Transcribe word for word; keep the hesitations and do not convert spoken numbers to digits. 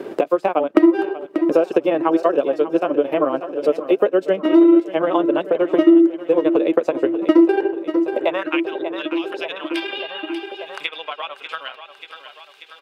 that first half I went, and so that's just again how we started that lick. So this time I'm doing a hammer on. So it's eighth fret third string, hammer on the ninth fret third string, then we're going to play the eighth fret second string. And then I and then pause for a second, and then give a little vibrato for the turnaround.